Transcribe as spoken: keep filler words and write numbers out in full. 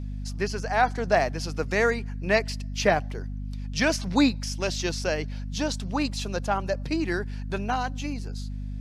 This is after that. This is the very next chapter. Just weeks, let's just say, just weeks from the time that Peter denied Jesus.